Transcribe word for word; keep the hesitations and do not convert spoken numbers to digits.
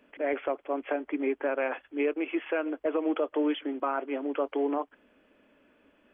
exaktan centiméterre mérni, hiszen ez a mutató is, mint bármilyen mutatónak,